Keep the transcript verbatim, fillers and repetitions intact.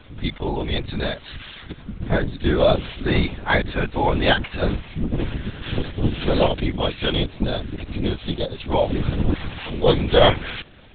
people on the internet how to do uh, the how to adorn the actor. A lot of people I see on the internet continuously get this wrong and wonder